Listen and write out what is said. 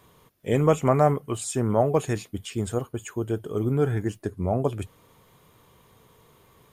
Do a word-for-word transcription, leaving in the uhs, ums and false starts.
Энэ бол манай улсын монгол хэл бичгийн сурах бичгүүдэд өргөнөөр хэрэглэдэг монгол бичиг.